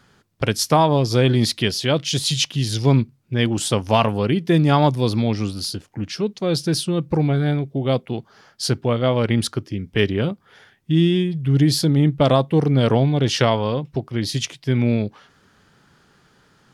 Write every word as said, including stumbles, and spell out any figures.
представа за елинския свят, че всички извън него са варвари, те нямат възможност да се включват. Това естествено е променено, когато се появява Римската империя и дори самия император Нерон решава, покрай всичките му